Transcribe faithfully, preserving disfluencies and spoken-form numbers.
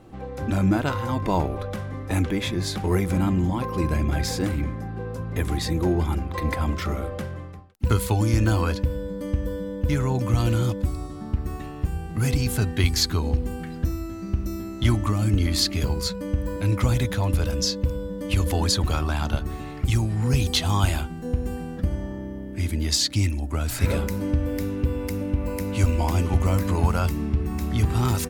No matter how bold, ambitious, or even unlikely they may seem, every single one can come true. Before you know it, you're all grown up, ready for big school. You'll grow new skills and greater confidence. Your voice will go louder. You'll reach higher. Even your skin will grow thicker. Your mind will grow broader. Your path